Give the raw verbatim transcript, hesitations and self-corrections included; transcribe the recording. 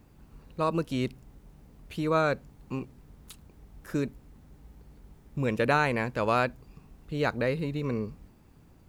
รอบเมื่อกี้พี่ว่าคือเหมือนจะได้นะแต่ว่าพี่อยากได้ที่ที่มัน